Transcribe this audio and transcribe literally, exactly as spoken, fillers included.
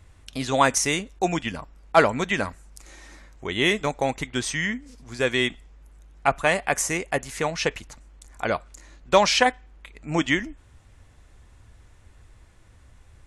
ils auront accès au module un. Alors, module un, vous voyez, donc quand on clique dessus, vous avez après accès à différents chapitres. Alors, dans chaque module,